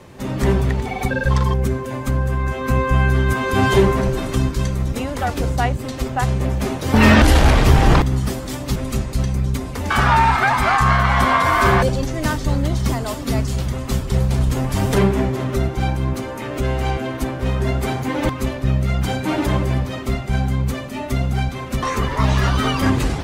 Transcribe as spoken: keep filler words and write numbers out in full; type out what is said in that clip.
Views are precise and perspective. The international news channel connects.